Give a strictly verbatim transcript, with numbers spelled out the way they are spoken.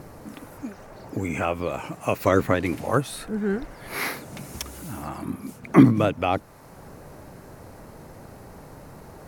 we have a, a firefighting force. Mm-hmm. Um, but back